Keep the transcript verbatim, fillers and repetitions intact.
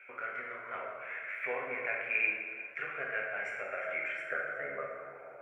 kardynał Hall w formie takiej trochę dla Państwa bardziej przystępnej.